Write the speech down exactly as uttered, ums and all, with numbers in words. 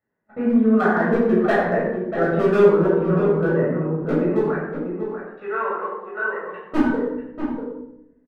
Maybe you like I hate the fact that your children will look even older than you. If you look like if you look like children will look older than you.